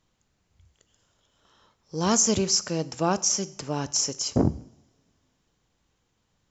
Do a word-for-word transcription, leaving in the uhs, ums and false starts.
лазаревская двадцать двадцать